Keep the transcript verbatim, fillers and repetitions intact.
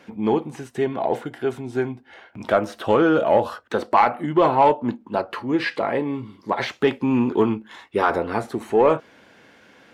Notensystemen aufgegriffen sind. Ganz toll, auch das Bad überhaupt mit Naturstein, Waschbecken und ja, dann hast du vor